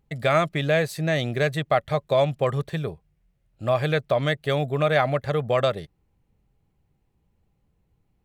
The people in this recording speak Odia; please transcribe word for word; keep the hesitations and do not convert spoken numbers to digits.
ଗାଁ ପିଲାଏ ସିନା ଇଂରାଜୀ ପାଠ କମ୍ ପଢ଼ୁଥିଲୁ, ନ ହେଲେ ତମେ କେଉଁ ଗୁଣରେ ଆମଠାରୁ ବଡ଼ରେ ।